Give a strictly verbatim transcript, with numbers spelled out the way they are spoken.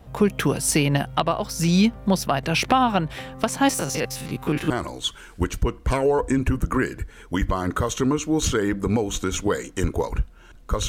Kulturszene. Aber auch sie muss weiter sparen. Was heißt das jetzt für die Kultur? Panels which put power into the grid. We find customers will save the most this way. End quote.